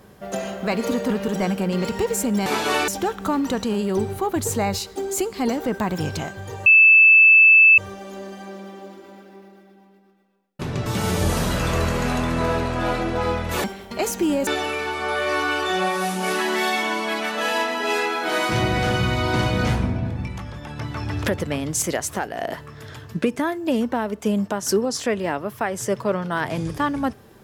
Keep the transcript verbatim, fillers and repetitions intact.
වැඩිදුර තොරතුරු දැන ගැනීමට පිවිසන්න dot com dot a u forward slash Sinhala web අඩවියට. S B S ප්‍රථමයෙන් සිරස්තල. බ්‍රිතාන්‍යයේ භාවිතයෙන් පසු ඔස්ට්‍රේලියාව ෆයිසර් කොරෝනා එන්නත අනුමත